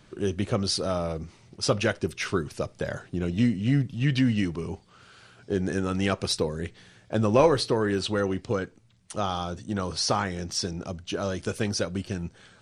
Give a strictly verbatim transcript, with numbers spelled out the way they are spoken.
it becomes uh, subjective truth up there. You know, you you you do you, boo, in, in on the upper story, and the lower story is where we put uh, you know, science and obje- like the things that we can